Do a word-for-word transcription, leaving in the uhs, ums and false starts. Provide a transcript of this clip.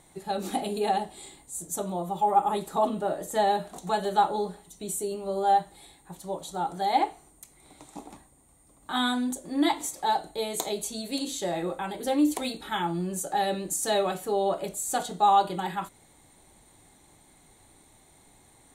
become a uh, somewhat of a horror icon, but uh, whether that will be seen, we'll uh, have to watch that there. And next up is a T V show, and it was only three pounds, um, so I thought it's such a bargain I have